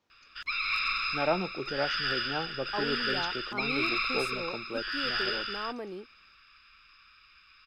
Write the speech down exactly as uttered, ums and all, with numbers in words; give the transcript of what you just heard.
На ранок учорашнього дня в активі української команди був повний комплект нагород.